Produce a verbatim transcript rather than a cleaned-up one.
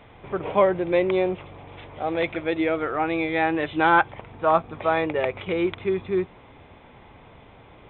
For the Port Dominion, I'll make a video of it running again. If not, it's off to find a K two two.